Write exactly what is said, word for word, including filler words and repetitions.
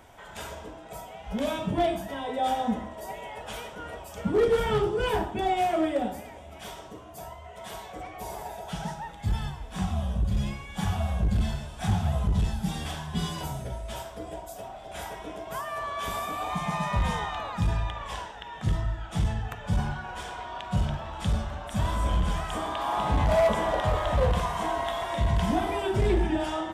We're on breaks now, y'all. Rebound left Bay Area.